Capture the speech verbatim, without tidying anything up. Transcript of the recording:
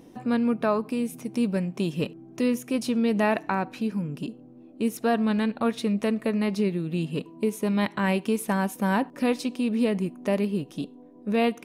मनमुटाव की स्थिति बनती है तो इसके जिम्मेदार आप ही होंगी। इस पर मनन और चिंतन करना जरूरी है। इस समय आय के साथ साथ खर्च की भी अधिकता रहेगी। व्यर्थ